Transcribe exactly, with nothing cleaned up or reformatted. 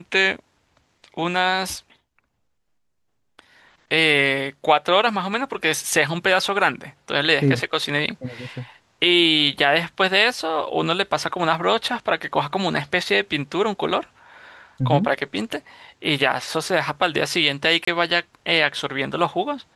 unas eh, cuatro horas más o menos porque se es un pedazo grande. Entonces la idea es que Sí, se cocine bien. tiene que ser. Y ya después de eso, uno le pasa como unas brochas para que coja como una especie de pintura, un color, como Ujú. para que pinte. Y ya eso se deja para el día siguiente ahí que vaya eh, absorbiendo los jugos.